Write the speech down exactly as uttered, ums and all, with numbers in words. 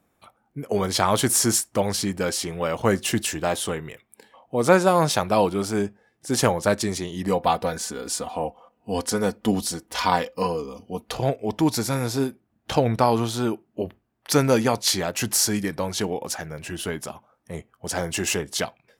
我们想要去吃东西的行为会去取代睡眠。我在这样想到，我就是之前我在进行一六八断食的时候，我真的肚子太饿了，我痛，我肚子真的是痛到就是我真的要起来去吃一点东西，我才能去睡着，诶，我才能去睡觉。